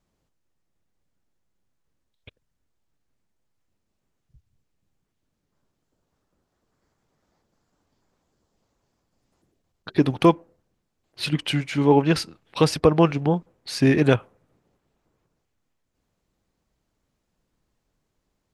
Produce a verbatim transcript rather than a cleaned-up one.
Ok, donc toi, celui que tu, tu veux revenir, c'est- principalement du moins, c'est Ena.